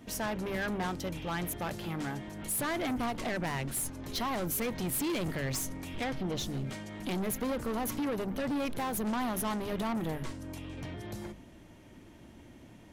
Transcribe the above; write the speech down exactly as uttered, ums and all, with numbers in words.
Side mirror mounted blind spot camera, side impact airbags, child safety seat anchors, air conditioning, and this vehicle has fewer than thirty-eight thousand miles on the odometer.